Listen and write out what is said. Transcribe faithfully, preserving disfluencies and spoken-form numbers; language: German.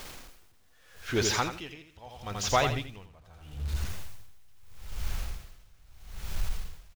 Fürs Handgerät braucht man zwei Mignon-Batterien.